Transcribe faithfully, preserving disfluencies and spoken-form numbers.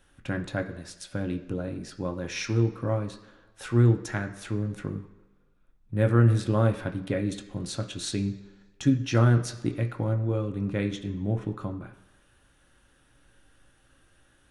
But our antagonists fairly blaze, while their shrill cries thrilled Tad through and through. Never in his life had he gazed upon such a scene, two giants of the equine world engaged in mortal combat.